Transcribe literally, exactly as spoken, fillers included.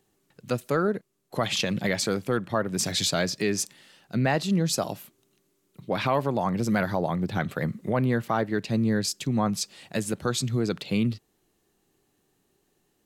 The third question, I guess, or the third part of this exercise is imagine yourself, however long, it doesn't matter how long the time frame, one year, five year, ten years, two months, as the person who has obtained